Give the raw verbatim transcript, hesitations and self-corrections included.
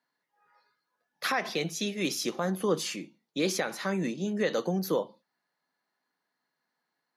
太田基裕喜欢作曲，也想参与音乐的工作。